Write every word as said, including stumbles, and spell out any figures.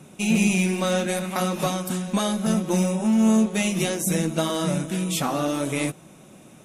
मरहबा महबूब यज़दा Shah